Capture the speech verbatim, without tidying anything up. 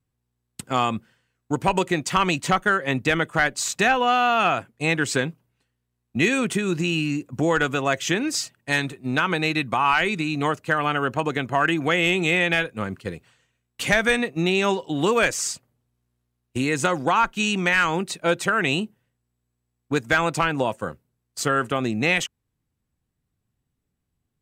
Um, Republican Tommy Tucker and Democrat Stella Anderson, new to the Board of Elections and nominated by the North Carolina Republican Party, weighing in at, no, I'm kidding, Kevin Neal Lewis. He is a Rocky Mount attorney with Valentine Law Firm, served on the National